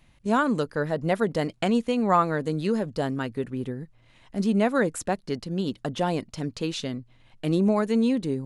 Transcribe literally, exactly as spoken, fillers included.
The onlooker had never done anything wronger than you have done, my good reader, and he never expected to meet a giant temptation any more than you do.